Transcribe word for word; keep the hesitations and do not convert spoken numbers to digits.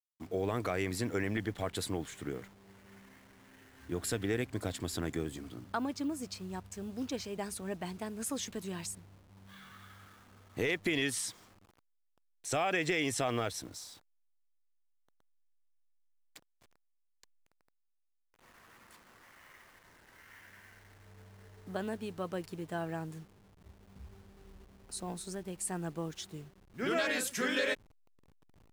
Oğlan gayemizin önemli bir parçasını oluşturuyor. Yoksa bilerek mi kaçmasına göz yumdun? Amacımız için yaptığım bunca şeyden sonra benden nasıl şüphe duyarsın? Hepiniz sadece insanlarsınız. Bana bir baba gibi davrandın. Sonsuza dek sana borçluyum. Lunaris külleri...